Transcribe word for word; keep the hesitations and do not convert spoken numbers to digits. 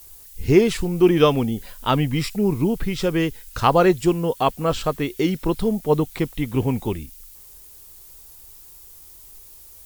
হে সুন্দরী রমণী, আমি বিষ্ণুর রূপ হিসাবে খাবারের জন্য আপনার সাথে এই প্রথম পদক্ষেপটি গ্রহণ করি।